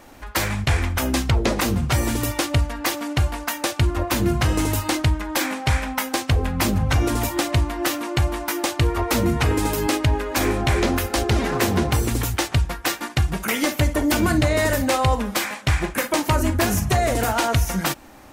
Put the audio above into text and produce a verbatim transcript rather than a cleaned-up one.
Vou crer feito da minha maneira, não. Vou crer pra não fazer besteiras.